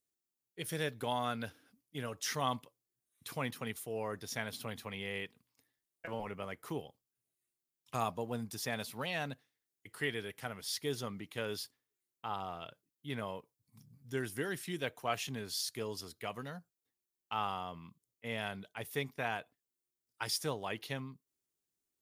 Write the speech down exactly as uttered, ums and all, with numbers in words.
if it had gone, you know, Trump twenty twenty-four, DeSantis twenty twenty-eight, everyone would have been like, cool. Uh, but when DeSantis ran, it created a kind of a schism because, uh, you know, there's very few that question his skills as governor. Um, and I think that I still like him